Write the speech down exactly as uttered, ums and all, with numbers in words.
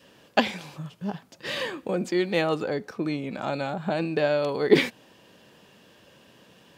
I love that. Once your nails are clean on a hundo, we're